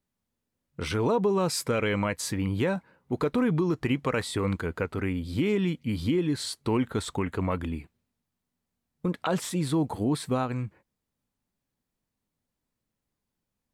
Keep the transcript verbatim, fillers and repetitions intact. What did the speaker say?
Жила-была старая мать-свинья, у которой было три поросенка, которые ели и ели столько, сколько могли. Und als sie so groß waren,